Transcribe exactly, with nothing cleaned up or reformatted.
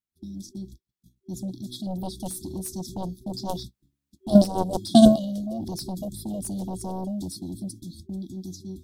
Also, das mit Abstand Wichtigste ist, dass wir wirklich unsere Routine, dass wir wertvoll selber sorgen, dass wir auf uns achten und dass wir